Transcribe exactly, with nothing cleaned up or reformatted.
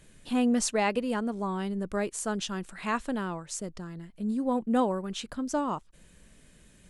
"Hang Miss Raggedy on the line in the bright sunshine for half an hour," said Dinah, "and you won't know her when she comes off."